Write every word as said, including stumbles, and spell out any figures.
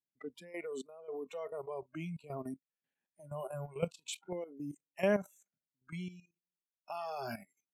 potatoes, now that we're talking about bean counting, and, and let's explore the F B I.